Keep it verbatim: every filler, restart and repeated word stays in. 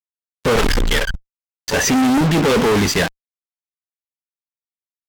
todo lo que se quiera. O sea, sin ningún tipo de publicidad.